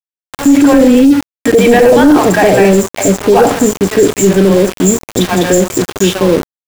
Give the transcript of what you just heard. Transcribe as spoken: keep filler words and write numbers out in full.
Consequently, the development of guidelines as to what constitutes frivolous use and charges is crucial.